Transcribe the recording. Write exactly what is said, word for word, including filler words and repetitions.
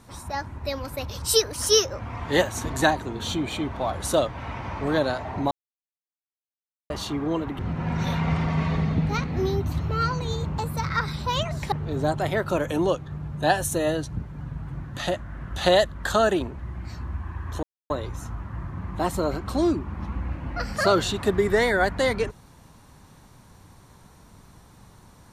So then we'll say shoo shoo. Yes, exactly, the shoo shoo part. So we're gonna Molly that she wanted to get. That means Molly is a haircut. Is that the hair cutter? And look, that says pet pet cutting place. That's a clue. Uh-huh. So she could be there, right there, getting.